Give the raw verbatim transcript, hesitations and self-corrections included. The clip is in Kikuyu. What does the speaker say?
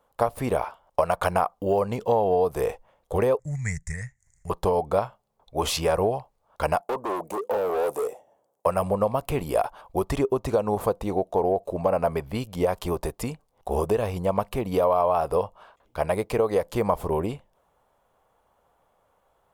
kabira ona kana woni o wothe kuria umite, utonga, guciarwo kana undu ungi o wothe. Ona muno makiria gutiri utiganu ubatie gukorwo kumana na mithingi ya kiuteti, kuhuthira hinya makiria wa watho kana gikiro gia kimabururi